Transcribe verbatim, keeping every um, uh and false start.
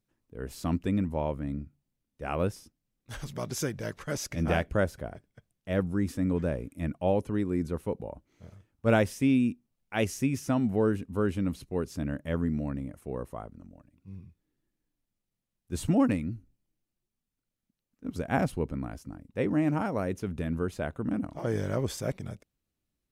There is something involving Dallas. I was about to say Dak Prescott. And Dak Prescott every single day. And all three leads are football. Uh, but I see I see some ver- version of SportsCenter every morning at four or five in the morning. Mm. This morning, it was an ass whooping last night. They ran highlights of Denver, Sacramento. Oh, yeah, that was second, I think.